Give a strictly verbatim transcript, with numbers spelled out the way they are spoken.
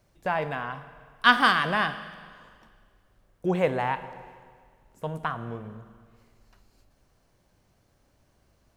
ใจนะอาหารน่ะกูเห็นแล้วส้มตำมึง